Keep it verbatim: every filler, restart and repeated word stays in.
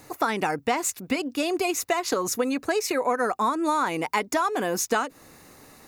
Find our best big game day specials when you place your order online at Domino's dot com.